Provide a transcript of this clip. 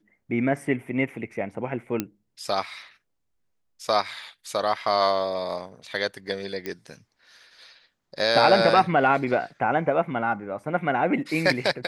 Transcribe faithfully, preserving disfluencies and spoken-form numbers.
بيمثل في نتفليكس يعني صباح الفل. صح. صح بصراحة، الحاجات الجميلة جدا. تعال انت بقى آه... في ملعبي بقى، تعال انت بقى في ملعبي بقى، اصل انا في ملعبي الانجليش. انت